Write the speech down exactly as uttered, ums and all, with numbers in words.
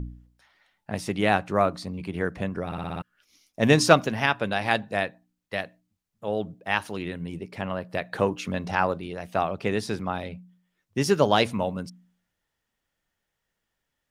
And I said, yeah, drugs. And you could hear a pin drop. And then something happened. I had that, that old athlete in me, that kind of like that coach mentality. I thought, okay, this is my, these are the life moments.